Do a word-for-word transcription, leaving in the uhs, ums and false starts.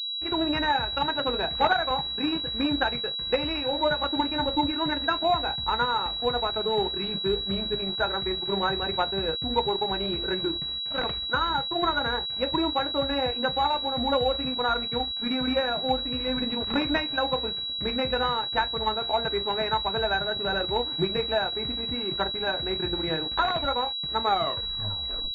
தூங்குவீங்கன்னு கமெண்ட்ல சொல்லுங்க. முதல்ல ரீஸ் மீம்ஸ் அடிக்ட். டெய்லி ஒவ்வொரு பத்து மணிக்கு நம்ம தூங்கிடணும்னு நினைச்சு தான் போவாங்க. ஆனா போனை பார்த்ததும் ரீல்ஸ் மீம்ஸ் இன்ஸ்டாகிராம் ஃபேஸ்புக் மாறி மாறி பார்த்து தூங்க போறப்போ மணி ரெண்டு. நான் தூங்கினா தானே எப்படியும் படுத்தோன்னு இந்த பாலா போன மூளை ஓவர் திங்கிங் பண்ண ஆரம்பிக்கும். விடிய விடிய over திங்கிங்லேயே விடிஞ்சிடும். Mid night love couples mid நைட்ல தான் சேட் பண்ணுவாங்க, கால்ல பேசுவாங்க. ஏன்னா பகல்ல வேற ஏதாச்சும் வேலை இருக்கும். மிட் நைட்ல பேசி பேசி கடைசியில நைட் ரெண்டு மணி ஆயிரும். அதான் நம்ம